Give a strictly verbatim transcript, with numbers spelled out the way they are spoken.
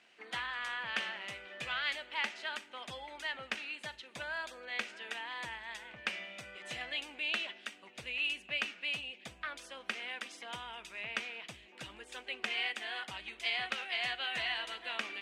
Like trying to patch up the old memories of trouble and strife. You're telling me, oh please baby, I'm so very sorry. Come with something better. Are you ever, ever, ever gonna